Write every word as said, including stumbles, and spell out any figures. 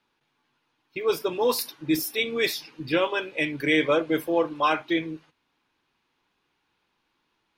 He was the most distinguished German engraver before Martin.